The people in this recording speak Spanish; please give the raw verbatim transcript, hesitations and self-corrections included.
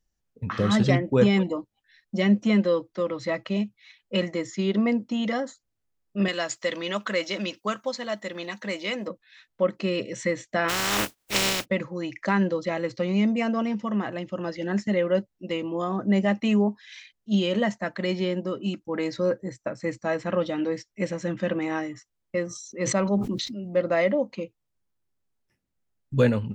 Ah, Entonces ya el cuerpo, entiendo, ya entiendo, doctor. O sea que el decir mentiras me las termino creyendo, mi cuerpo se la termina creyendo porque se está eh, perjudicando, o sea, le estoy enviando la, informa- la información al cerebro de modo negativo y él la está creyendo y por eso está, se está desarrollando es- esas enfermedades. ¿Es, es algo pues, verdadero o qué? bueno,